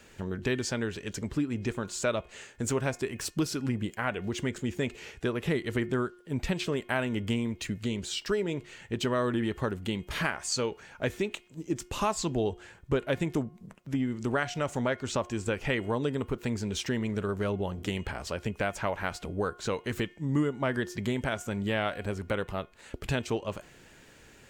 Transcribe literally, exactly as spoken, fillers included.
data centers, it's a completely different setup, and so it has to explicitly be added, which makes me think that, like, hey, if they're intentionally adding a game to game streaming, it should already be a part of Game Pass. So I think it's possible, but I think the the the rationale for Microsoft is that, hey, we're only going to put things into streaming that are available on Game Pass. I think that's how it has to work. So if it migrates to Game Pass, then yeah, it has a better pot- potential of